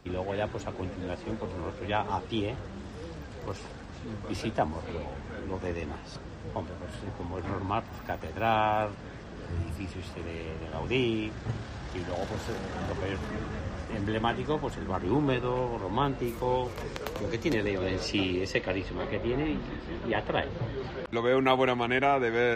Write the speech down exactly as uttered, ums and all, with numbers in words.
Y luego ya pues a continuación pues nosotros ya a pie pues visitamos lo, lo de demás. Hombre, pues como es normal, pues catedral, edificio este de, de Gaudí, y luego pues lo que es emblemático, pues el barrio húmedo, romántico, lo que tiene León en sí, ese carisma que tiene y, y atrae. Lo veo una buena manera de ver